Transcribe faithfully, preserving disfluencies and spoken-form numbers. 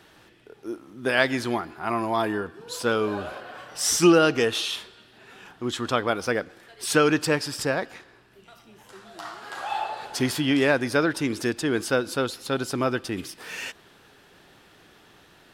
The Aggies won. I don't know why you're so sluggish, which we're talking about in a second. So did Texas Tech. T C U, yeah, these other teams did too, and so so so did some other teams.